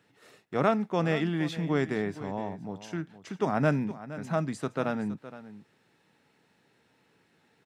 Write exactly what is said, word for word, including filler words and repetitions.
열한 건의 일일이 신고에 대해서 뭐 출, 출동 안 한 사안도 있었다라는